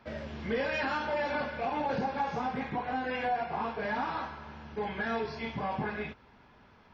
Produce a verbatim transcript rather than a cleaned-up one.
मेरे यहां कोई अगर प्रभु वैसा का साथी पकड़ा नहीं गया, भाग गया, तो मैं उसकी प्रॉपर्टी